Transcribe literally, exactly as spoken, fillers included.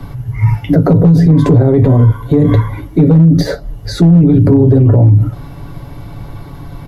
The couple seems to have it all, yet events soon will prove them wrong.